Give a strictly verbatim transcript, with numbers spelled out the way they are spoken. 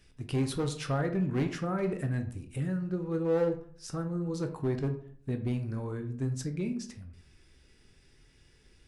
The case was tried and retried, and at the end of it all, Simon was acquitted, there being no evidence against him.